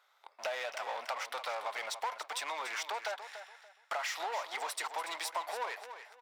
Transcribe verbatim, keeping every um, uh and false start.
До этого он там что-то во время спорта потянул или что-то. Прошло, его с тех пор не беспокоит.